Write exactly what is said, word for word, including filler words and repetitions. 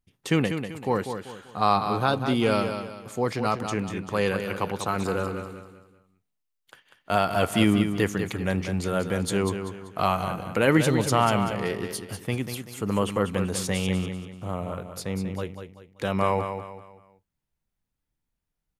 Tunic, Tunic of course. Of course. Uh, I've had the uh, fortunate opportunity to play it a, a couple times at a, uh, a few different conventions that I've been to, uh, but every single time, it's, I think it's for the most part been the same, uh, same like demo.